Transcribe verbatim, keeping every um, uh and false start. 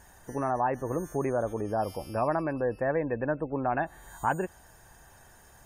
உண்டான வாய்ப்புகளும் கூடி வரக்கூடியதாக இருக்கும். கவனம் என்பது தேவை. இந்த தினத்துக்குண்டான அதிர்